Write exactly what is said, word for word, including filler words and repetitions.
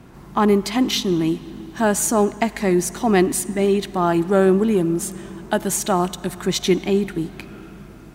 Unintentionally, her song echoes comments made by Rowan Williams at the start of Christian Aid Week.